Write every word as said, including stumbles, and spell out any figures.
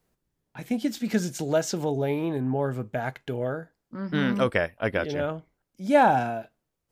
I think it's because it's less of a lane and more of a back door. Mm-hmm. Mm, okay, I got you. You know? Yeah.